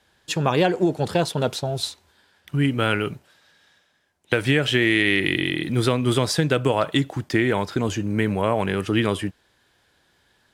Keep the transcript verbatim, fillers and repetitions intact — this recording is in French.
mariale ou au contraire son absence? Oui, ben, le... la Vierge est... nous, en... nous enseigne d'abord à écouter, à entrer dans une mémoire. On est aujourd'hui dans une